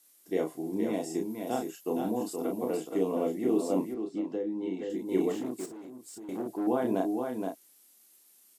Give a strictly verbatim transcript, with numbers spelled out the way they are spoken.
встряв в мясе так, что монстра, порожденного вирусом, и дальнейший эволюции буквально